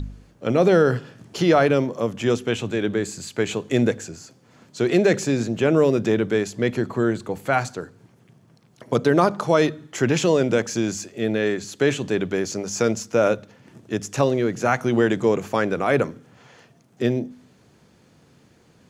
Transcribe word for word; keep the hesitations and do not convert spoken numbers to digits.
Another key item of geospatial database is spatial indexes. So indexes in general in the database make your queries go faster. But they're not quite traditional indexes in a spatial database in the sense that it's telling you exactly where to go to find an item. In